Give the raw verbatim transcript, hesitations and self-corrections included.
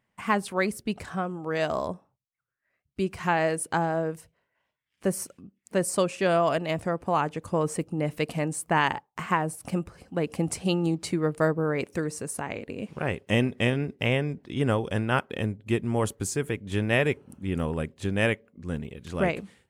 has race become real because of this the social and anthropological significance that has comp- like continued to reverberate through society. Right. And, and, and, you know, and not, and getting more specific, genetic, you know, like genetic lineage, like right.